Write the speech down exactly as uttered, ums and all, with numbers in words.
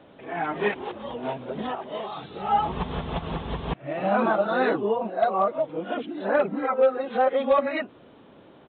À, biết. Em mà đây luôn, em hỏi có phụ em, em đi qua bên đi xe đi qua bên.